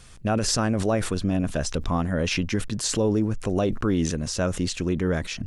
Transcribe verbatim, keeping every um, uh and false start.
Not a sign of life was manifest upon her as she drifted slowly with the light breeze in a southeasterly direction.